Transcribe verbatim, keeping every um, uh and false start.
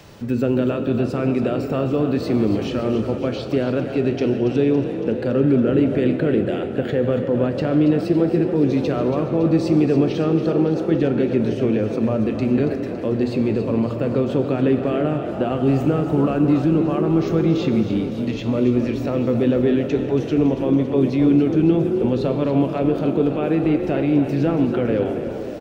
د ځنګلاتو د څانګې د استازو او د سیمې مشرانو په پش زیارت کې د چنغوزیو د کرلو لړۍ پیل کړې ده. د خیبر په باچامینه سیمه کې د پوځي چارواکو او د سیمې د مشرانو ترمنځ په جرګه کې د سولې او ثبات د ټینګښت او د سیمې د پرمختګ او سوکالۍ په اړه د اغېزناکو وړاندیزونو په اړه مشورې شوي دي. د شمالي وزیرستان په بېلابېلو چک پوسټونو مقامي پوځي یونټونو د مسافر او مقامي خلکو لپاره د افطاري انتظام کړی و.